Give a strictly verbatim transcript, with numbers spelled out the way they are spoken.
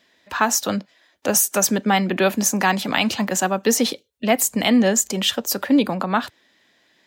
passt und dass das mit meinen Bedürfnissen gar nicht im Einklang ist. Aber bis ich letzten Endes den Schritt zur Kündigung gemacht,